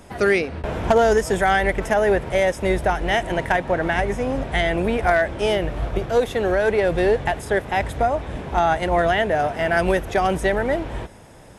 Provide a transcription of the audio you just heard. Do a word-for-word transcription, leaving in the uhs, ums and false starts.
Three. Hello, this is Ryan Riccatelli with A S News dot net and the Kiteboarder Magazine, and we are in the Ocean Rodeo booth at Surf Expo uh, in Orlando, and I'm with John Zimmerman.